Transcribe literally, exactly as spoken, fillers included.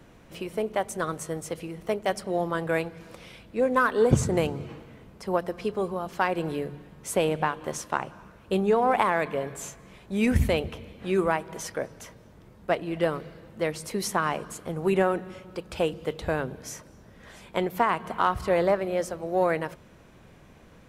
If you think that's nonsense, if you think that's warmongering, you're not listening to what the people who are fighting you say about this fight. In your arrogance, you think you write the script, but you don't. There's two sides, and we don't dictate the terms. In fact, after eleven years of a war in Afghanistan,